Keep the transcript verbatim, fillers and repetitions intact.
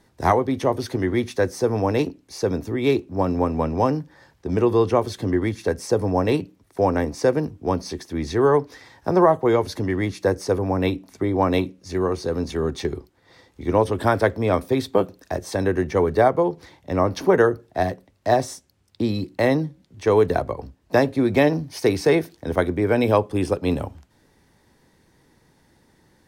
The Howard Beach office can be reached at seven one eight, seven three eight, one one one one. The Middle Village office can be reached at seven one eight, four nine seven, one six three zero. And the Rockaway office can be reached at seven one eight, three one eight, zero seven zero two. You can also contact me on Facebook at Senator Joe Adabo and on Twitter at S E N Joe Adabo. Thank you again. Stay safe. And if I could be of any help, please let me know.